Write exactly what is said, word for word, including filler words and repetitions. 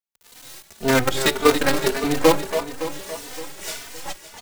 Nel versículo treinta y cinco